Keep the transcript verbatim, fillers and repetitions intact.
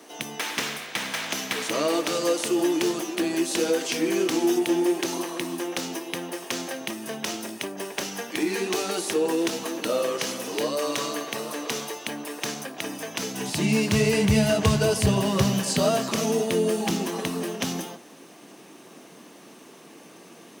Заголосуют тысячи рук, и высок наш флаг. Синее небо до солнца круг.